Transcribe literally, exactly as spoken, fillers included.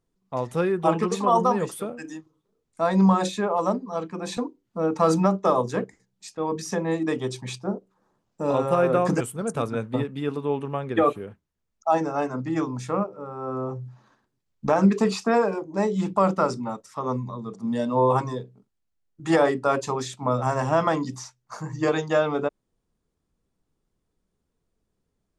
altı ayı Arkadaşım aldı doldurmadın mı ama işte yoksa? dediğim. Aynı maaşı alan arkadaşım e, tazminat da alacak. İşte o bir seneyi de geçmişti. E, altı ayda kıdem almıyorsun değil mi tazminat? Bir, bir yılı doldurman Yok. gerekiyor. Aynen aynen bir yılmış o. E, ben bir tek işte ne ihbar tazminatı falan alırdım. Yani o hani bir ay daha çalışma. Hani hemen git. Yarın gelmeden